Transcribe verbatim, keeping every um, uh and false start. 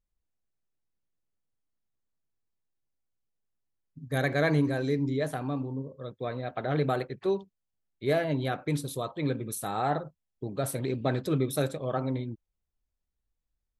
Gara-gara ninggalin dia sama bunuh orang tuanya. Padahal di balik itu dia yang nyiapin sesuatu yang lebih besar, tugas yang diemban itu lebih besar dari orang ini.